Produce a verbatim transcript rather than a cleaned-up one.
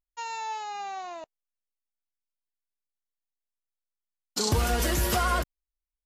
The world is falling.